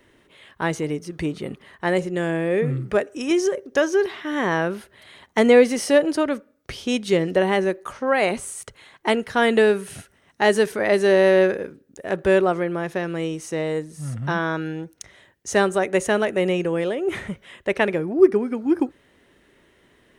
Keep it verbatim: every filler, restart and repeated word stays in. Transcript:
I said, it's a pigeon. And they said, no, mm. but is it, does it have, and there is a certain sort of pigeon that has a crest and kind of, as a, as a, a bird lover in my family says, mm-hmm. um, sounds like, they sound like they need oiling. They kind of go wiggle, wiggle, wiggle.